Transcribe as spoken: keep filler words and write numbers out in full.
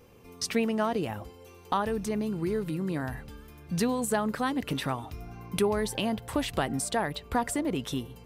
streaming audio, auto-dimming rear view mirror, dual zone climate control, doors and push-button start proximity key.